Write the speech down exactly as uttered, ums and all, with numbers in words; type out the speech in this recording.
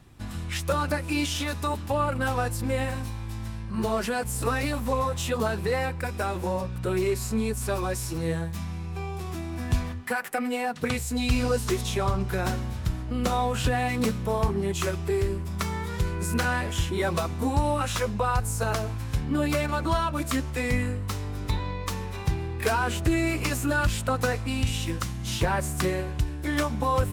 Что-то ищет упорно во тьме, может, своего человека, того, кто ей снится во сне. Как-то мне приснилась девчонка, но уже не помню черты. Знаешь, я могу ошибаться, но ей могла быть и ты. Каждый из нас что-то ищет: счастье, любовь,